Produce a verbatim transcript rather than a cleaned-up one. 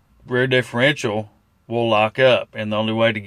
rear differential will lock up, and the only way to